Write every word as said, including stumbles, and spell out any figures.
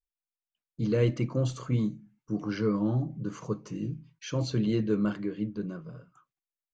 Il a été construit pour Jehan de Frotté, chancelier de Marguerite de Navarre.